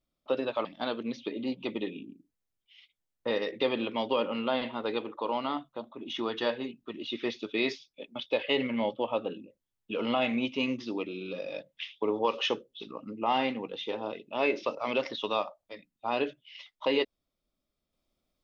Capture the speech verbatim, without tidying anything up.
خليني لك على- انا بالنسبه لي قبل ال... آه، قبل موضوع الاونلاين هذا، قبل كورونا كان كل شيء وجاهي، كل شيء فيس تو فيس، مرتاحين من موضوع هذا ال- الاونلاين ميتينجز وال والورك شوب الاونلاين والاشياء هاي هاي ص- عملت لي صداع، يعني عارف. تخيل